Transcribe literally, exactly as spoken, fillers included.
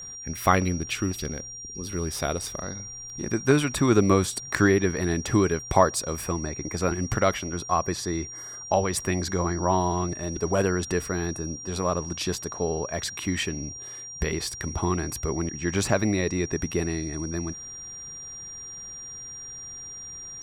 and finding the truth in it was really satisfying. Yeah, th- those are two of the most creative and intuitive parts of filmmaking, because in production there's obviously always things going wrong and the weather is different and there's a lot of logistical execution based components. But when you're just having the idea at the beginning and when then when